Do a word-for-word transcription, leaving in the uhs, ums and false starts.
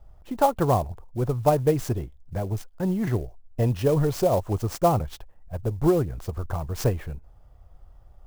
She talked to Ronald with a vivacity that was unusual, and Jo herself was astonished at the brilliance of her conversation.